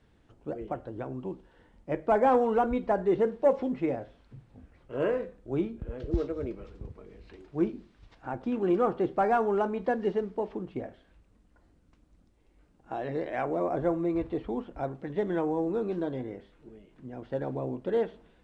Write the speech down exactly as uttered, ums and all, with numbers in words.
Partejar un dut. Es pagar la meitat dels impostos fonciers. Eh? Oui. Eh, com no venia que ho paguessin? Oui. Aquí, els nostres pagaven la meitat dels impostos fonciers. Ara, augmenten els sous, per exemple, en el un en daneres. N'hi ha tres,